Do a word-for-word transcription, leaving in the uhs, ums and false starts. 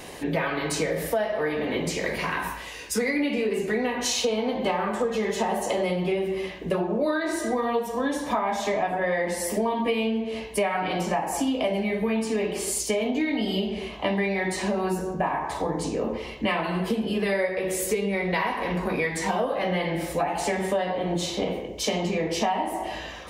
down into your foot or even into your calf. So what you're gonna do is bring that chin down towards your chest and then give the worst world's worst posture ever, slumping down into that seat, and then you're going to extend your knee and bring your toes back towards you. Now you can either extend your neck and point your toe and then flex your foot and chin, chin to your chest,